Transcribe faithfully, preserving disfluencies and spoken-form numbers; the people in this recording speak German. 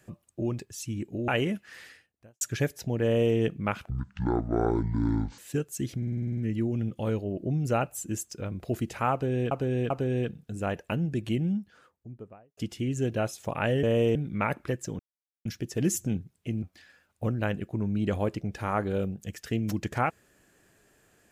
und C E O. Das Geschäftsmodell macht mittlerweile vierzig Millionen Euro Umsatz, ist ähm, profitabel seit Anbeginn und beweist die These, dass vor allem Marktplätze und Spezialisten in Online-Ökonomie der heutigen Tage extrem gute Karten